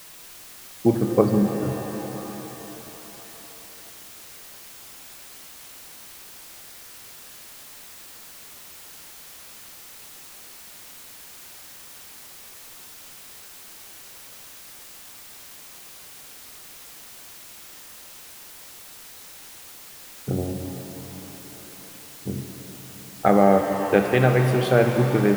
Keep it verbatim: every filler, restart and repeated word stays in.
Gut für Preußen Münster. Aber der Trainerwechsel scheint gut gewesen